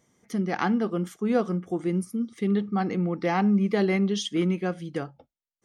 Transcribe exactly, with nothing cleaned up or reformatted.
Dialekten der anderen früheren Provinzen findet man im modernen Niederländisch weniger wieder.